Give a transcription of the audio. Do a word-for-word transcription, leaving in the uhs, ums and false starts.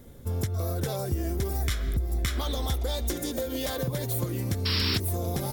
Although you, my love, my pet, baby, I wait for you. For